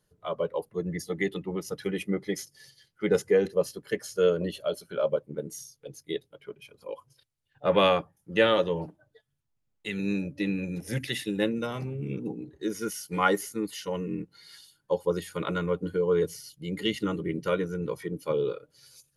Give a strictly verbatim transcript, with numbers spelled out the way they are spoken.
Arbeit aufbringen, wie es nur geht. Und du willst natürlich möglichst für das Geld, was du kriegst, nicht allzu viel arbeiten, wenn es geht, natürlich also auch. Aber ja, also in den südlichen Ländern ist es meistens schon, auch was ich von anderen Leuten höre, jetzt die in Griechenland oder in Italien sind, auf jeden Fall